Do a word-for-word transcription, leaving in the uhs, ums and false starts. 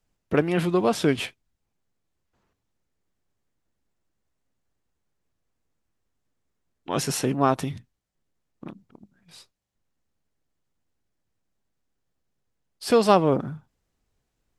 Pra mim ajudou bastante. Nossa, essa aí mata, hein? Você usava.